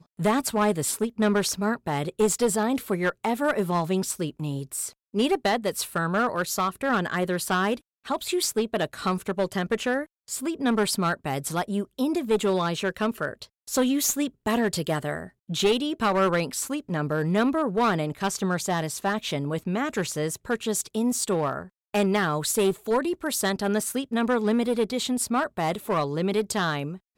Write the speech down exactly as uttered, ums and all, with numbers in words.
That's why the Sleep Number Smart Bed is designed for your ever-evolving sleep needs. Need a bed that's firmer or softer on either side? Helps you sleep at a comfortable temperature? Sleep Number Smart Beds let you individualize your comfort, so you sleep better together. J D Power ranks Sleep Number number one in customer satisfaction with mattresses purchased in-store. And now, save forty percent on the Sleep Number Limited Edition Smart Bed for a limited time.